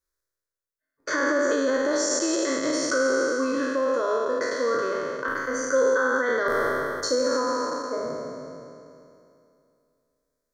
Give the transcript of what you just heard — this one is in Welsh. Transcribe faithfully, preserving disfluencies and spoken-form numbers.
Cafodd ei addysgu yn Ysgol Wirfoddol Victoria ac Ysgol Elfennol Tref Hopcyn.